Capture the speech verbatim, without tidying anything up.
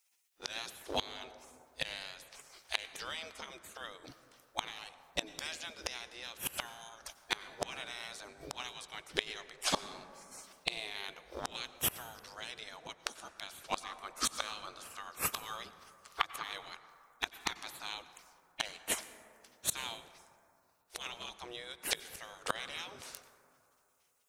This one is a dream come true. When I envisioned the idea of Surge and what it is and what it was going to be or become, and what Surge Radio, what purpose was I going to sell in the Surge story, I'll tell you what, it's episode eight. So, I want to welcome you to Surge Radio.